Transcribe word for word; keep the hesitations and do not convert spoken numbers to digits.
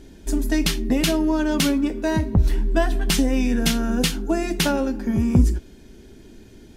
Some steak, they don't wanna bring it back. Mashed potatoes with collard greens.